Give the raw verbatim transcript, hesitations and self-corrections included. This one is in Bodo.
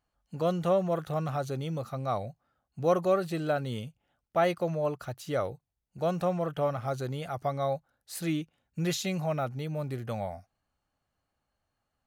गन्धमर्धन हाजोनि मोखाङाव बरगर जिल्लानि पायकमल खाथियाव गन्धमर्धन हाजोनि आफाङाव श्री नृसिंहनाथनि मन्दिर दङ।